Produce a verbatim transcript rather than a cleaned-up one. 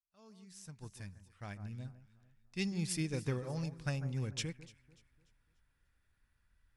"Oh, you simpleton," cried Nina. "Didn't you see that they were only playing you a trick?"